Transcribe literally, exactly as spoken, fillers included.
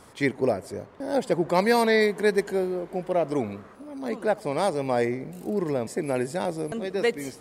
circulația. Ăștia cu camioane crede că cumpăra drumul. Mai claxonează, mai urlă, semnalizează. Vedeți prin